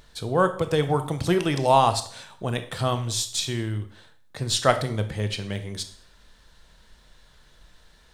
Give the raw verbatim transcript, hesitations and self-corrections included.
to work, but they were completely lost when it comes to constructing the pitch and making